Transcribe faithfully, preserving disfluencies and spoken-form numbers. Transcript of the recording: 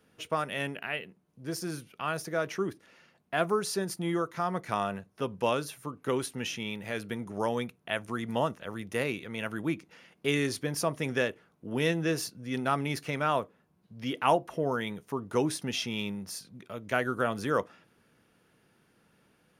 upon, and I this is honest to God truth. Ever since New York Comic Con, the buzz for Ghost Machine has been growing every month, every day. I mean, every week. It has been something that when this the nominees came out, the outpouring for Ghost Machine's uh, Geiger Ground Zero.